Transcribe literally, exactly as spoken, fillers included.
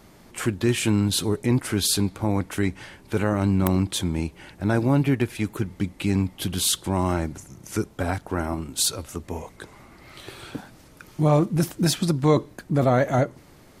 traditions or interests in poetry that are unknown to me. And I wondered if you could begin to describe the backgrounds of the book. Well, this, this was a book that I, I